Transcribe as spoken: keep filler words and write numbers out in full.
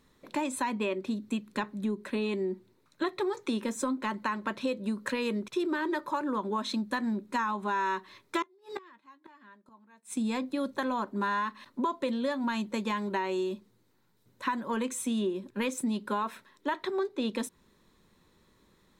ใกล้ชายแดนที่ติดกับยูเครนรัฐมนตรีกระทรวงการต่างประเทศยูเครนที่มานครหลวงวอชิงตันกล่าวว่าการมีหน้าทางทหารของรัสเซียอยู่ตลอดมาบ่เป็นเรื่องใหม่แต่อย่างใดท่านโอเล็กซี เรสนิกอฟรัฐมนตรี